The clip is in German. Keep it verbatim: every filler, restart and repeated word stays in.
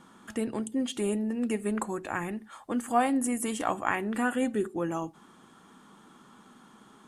den untenstehenden Gewinncode ein und freuen Sie sich auf einen Karibikurlaub.